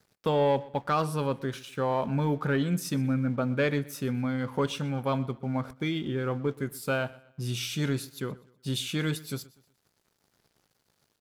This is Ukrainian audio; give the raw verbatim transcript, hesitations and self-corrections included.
то показувати, що ми українці, ми не бандерівці, ми хочемо вам допомогти і робити це зі щирістю, зі щирістю